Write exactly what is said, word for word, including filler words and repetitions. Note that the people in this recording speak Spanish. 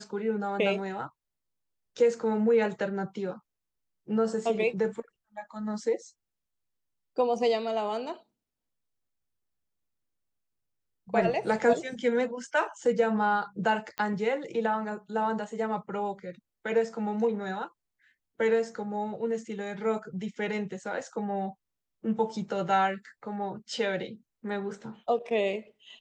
descubrir una banda Ok, nueva que es como muy alternativa. No sé si ok. de pronto la conoces. ¿Cómo se llama la banda? ¿Cuál Bueno, es? la ¿Cuál canción es? que me gusta se llama Dark Angel y la banda, la banda se llama Provoker, pero es como muy nueva, pero es como un estilo de rock diferente, ¿sabes? Como un poquito dark, como chévere, me gusta. Ok.